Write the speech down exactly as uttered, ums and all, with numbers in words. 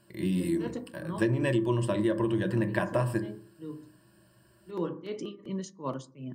Η... Δεν είναι λοιπόν νοσταλγία πρώτο γιατί είναι κατάθεση.